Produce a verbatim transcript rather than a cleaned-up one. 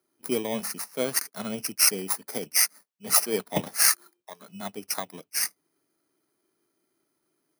He launched his first animated series for kids, Mystery Apolis, on Nabu tablets.